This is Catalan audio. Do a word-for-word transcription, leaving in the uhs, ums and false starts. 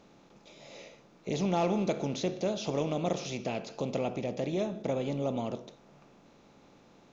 És un àlbum de concepte sobre un home ressuscitat contra la pirateria preveient la mort.